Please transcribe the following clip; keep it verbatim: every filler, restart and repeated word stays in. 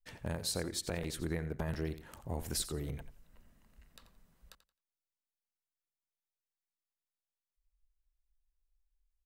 uh, so it stays within the boundary of the screen.